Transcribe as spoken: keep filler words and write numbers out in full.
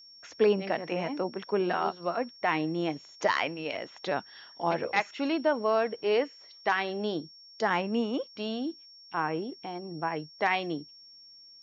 Explain करते करते हैं हैं तो बिल्कुल यूज वर्ड टाइनीएस्ट। टाइनीएस्ट और actually the word is tiny, tiny T I N Y, tiny.